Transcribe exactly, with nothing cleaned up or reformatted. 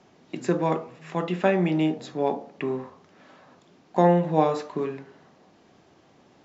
It's about forty five minutes' Walk to Kong Hwa School